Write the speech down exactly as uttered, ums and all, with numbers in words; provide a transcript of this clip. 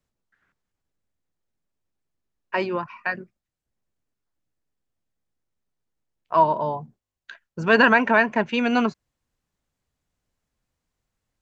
ايوه حلو. اه اه. سبايدر مان كمان كان في منه نسخ.